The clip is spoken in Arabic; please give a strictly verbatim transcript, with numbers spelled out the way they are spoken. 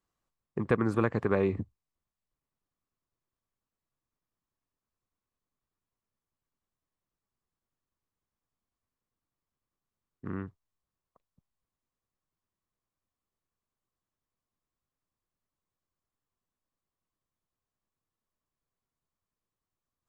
انت بالنسبة لك هتبقى ايه؟ مم.